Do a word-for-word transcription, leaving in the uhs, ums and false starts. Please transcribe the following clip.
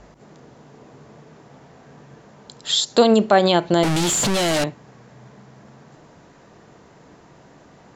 что непонятно объясняю